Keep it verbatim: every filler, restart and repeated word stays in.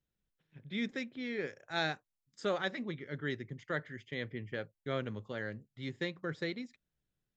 Do you think you uh so I think we agree the constructors championship going to McLaren. Do you think Mercedes